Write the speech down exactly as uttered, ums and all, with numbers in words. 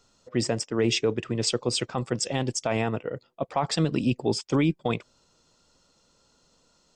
represents the ratio between a circle's circumference and its diameter, approximately equals three point